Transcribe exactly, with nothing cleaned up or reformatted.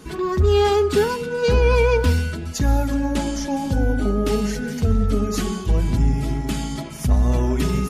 我念着你。假如说我不是真的喜欢你，早已